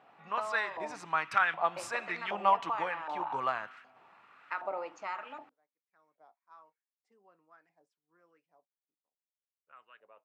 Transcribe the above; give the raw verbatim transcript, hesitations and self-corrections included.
No sé, this is my time. I'm sending you now to go and kill Goliath. Aprovecharlo. Sounds like about